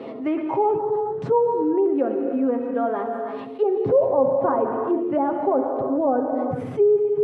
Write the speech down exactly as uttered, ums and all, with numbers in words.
They cost two million U S dollars. In two of five, if their cost was six